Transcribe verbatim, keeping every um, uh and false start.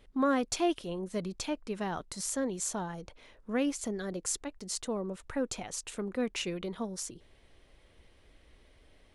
My taking the detective out to Sunnyside raised an unexpected storm of protest from Gertrude and Halsey.